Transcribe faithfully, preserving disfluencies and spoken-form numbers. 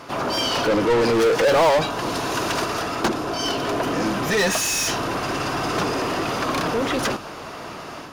gonna go anywhere at all. And this, what you think?